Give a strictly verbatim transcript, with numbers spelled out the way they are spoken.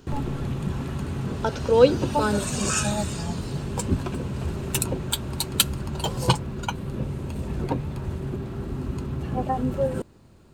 Открой памятник.